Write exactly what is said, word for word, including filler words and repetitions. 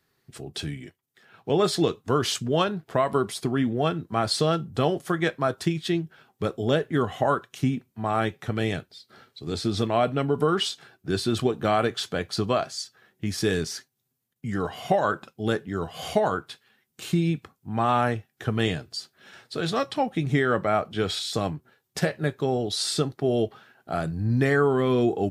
to you. Well, let's look. Verse one, Proverbs three one, my son, don't forget my teaching, but let your heart keep my commands. So this is an odd number verse. This is what God expects of us. He says, your heart, let your heart keep my commands. So he's not talking here about just some technical, simple, uh, narrow